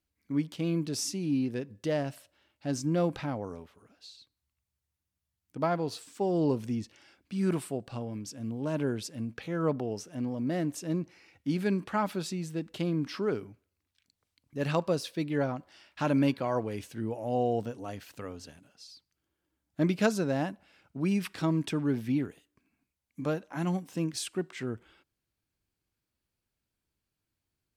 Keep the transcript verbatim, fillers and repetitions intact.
We came to see that death has no power over us. The Bible's full of these beautiful poems and letters and parables and laments and even prophecies that came true that help us figure out how to make our way through all that life throws at us. And because of that, we've come to revere it. But I don't think Scripture